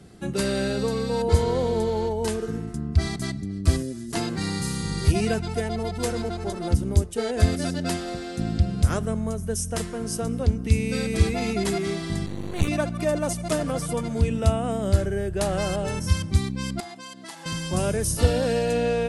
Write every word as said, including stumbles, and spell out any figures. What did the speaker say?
de dolor. Mira que no duermo por las noches, nada más de estar pensando en ti. Mira que las penas son muy largas, parece